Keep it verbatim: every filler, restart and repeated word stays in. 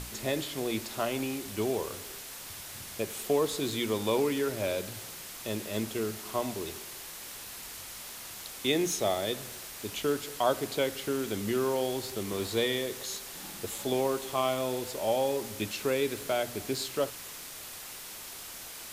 intentionally tiny door that forces you to lower your head and enter humbly. Inside, the church architecture, the murals, the mosaics, the floor tiles all betray the fact that this structure